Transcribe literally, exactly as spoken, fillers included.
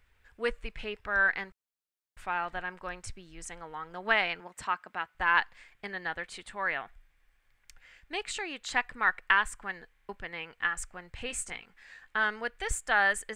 with the paper and file that I'm going to be using along the way, and we'll talk about that in another tutorial. Make sure you check mark Ask When Opening, Ask When Pasting. Um, what this does is